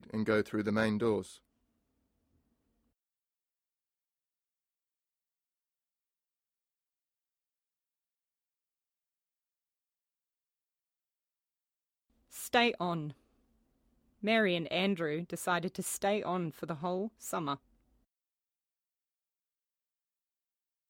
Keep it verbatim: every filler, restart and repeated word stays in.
and go through the main doors. Stay on. Mary and Andrew decided to stay on for the whole summer.